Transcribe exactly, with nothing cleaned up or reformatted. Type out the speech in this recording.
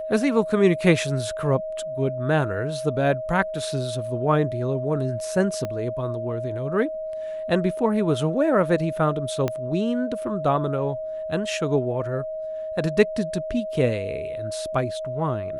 As evil communications corrupt good manners, the bad practices of the wine dealer won insensibly upon the worthy notary, and before he was aware of it, he found himself weaned from domino and sugar water, and addicted to piquet and spiced wine.